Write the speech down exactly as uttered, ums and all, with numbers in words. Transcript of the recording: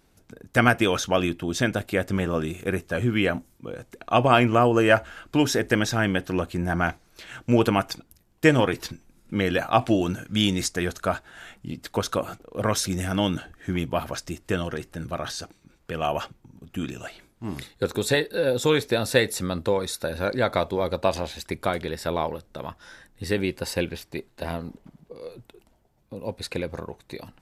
Tämä teos valitui sen takia, että meillä oli erittäin hyviä avainlauleja, plus että me saimme tullakin nämä muutamat tenorit meille apuun Viinistä, jotka, koska Rossinihan on hyvin vahvasti tenoritten varassa pelaava tyylilaji. Hmm. Jotkut se, solisti on seitsemäntoista ja se jakautuu aika tasaisesti kaikille se laulettava, niin se viittasi selvästi tähän opiskelijaproduktioon.